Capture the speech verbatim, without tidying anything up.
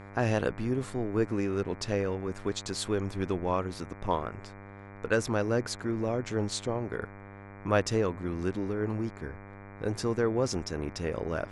I had a beautiful wiggly little tail with which to swim through the waters of the pond, but as my legs grew larger and stronger, my tail grew littler and weaker, until there wasn't any tail left.